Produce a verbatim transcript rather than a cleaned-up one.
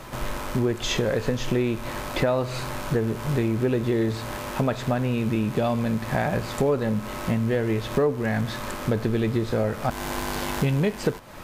which uh, essentially tells the, the villagers how much money the government has for them in various programs, but the villagers are in mid